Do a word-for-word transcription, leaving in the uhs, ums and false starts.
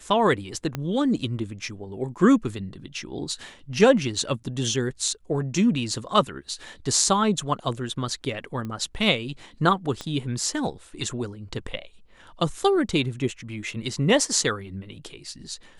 authority is that one individual or group of individuals, judges of the deserts or duties of others, decides what others must get or must pay, not what he himself is willing to pay. Authoritative distribution is necessary in many cases